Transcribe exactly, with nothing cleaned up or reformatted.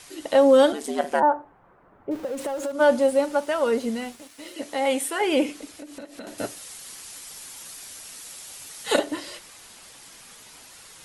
É um ano e você já tá, está usando de exemplo até hoje, né? É isso aí.